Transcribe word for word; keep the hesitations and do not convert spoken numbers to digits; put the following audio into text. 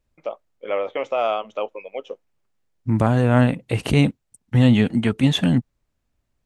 La verdad es que me está, me está gustando mucho. Vale, vale. Es que, mira, yo, yo pienso en